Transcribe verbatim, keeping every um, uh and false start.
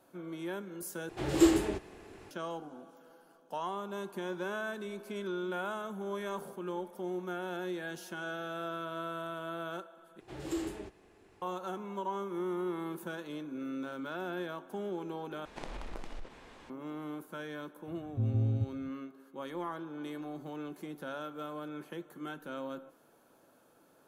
يمسس شر قال كذلك الله يخلق ما يشاء أمرا فإنما يقول له فيكون ويعلمه الكتاب والحكمة والتقوى